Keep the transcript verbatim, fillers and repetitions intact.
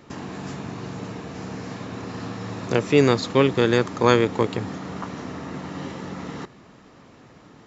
афина сколько лет клаве коке